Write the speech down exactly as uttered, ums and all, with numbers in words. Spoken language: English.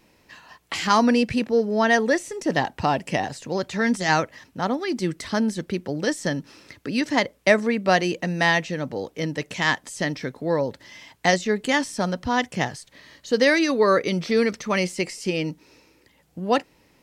How many people want to listen to that podcast? Well, it turns out not only do tons of people listen, but you've had everybody imaginable in the cat-centric world as your guests on the podcast. So there you were in June of twenty sixteen. What